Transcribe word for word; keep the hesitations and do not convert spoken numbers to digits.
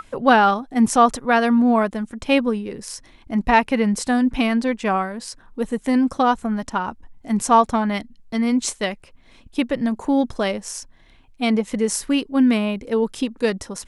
it well and salt it rather more than for table use, and pack it in stone pans or jars, with a thin cloth on the top, and salt on it an inch thick. Keep it in a cool place, and if it is sweet when made, it will keep good till spring.